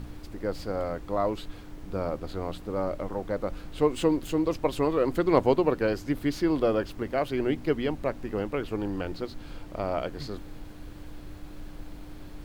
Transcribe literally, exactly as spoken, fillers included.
Estigues uh, claus de, de la nostra Roqueta. Són, són, són dues persones, hem fet una foto perquè és difícil d'explicar, de, o sigui, no hi cabien pràcticament perquè són immenses uh, aquestes